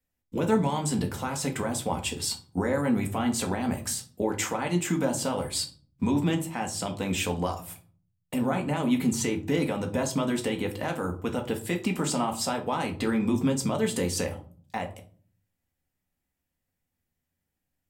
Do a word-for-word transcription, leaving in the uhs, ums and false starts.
Whether mom's into classic dress watches, rare and refined ceramics, or tried and true bestsellers, Movement has something she'll love. And right now you can save big on the best Mother's Day gift ever with up to fifty percent off site-wide during Movement's Mother's Day sale at